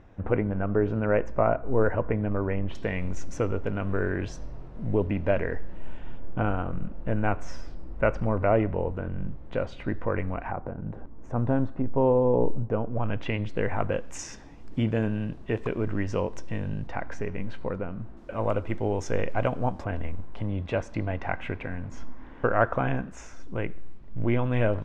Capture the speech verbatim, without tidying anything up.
and putting the numbers in the right spot, we're helping them arrange things so that the numbers will be better. Um, and that's that's more valuable than just reporting what happened. Sometimes people don't want to change their habits, even if it would result in tax savings for them. A lot of people will say, I don't want planning. Can you just do my tax returns? For our clients, like, we only have